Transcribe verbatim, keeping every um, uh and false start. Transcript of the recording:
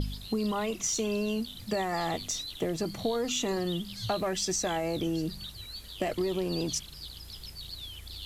we might see that there's a portion of our society that really needs